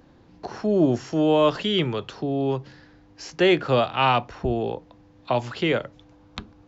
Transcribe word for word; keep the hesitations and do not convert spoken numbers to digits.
Cool for him to stick up of here.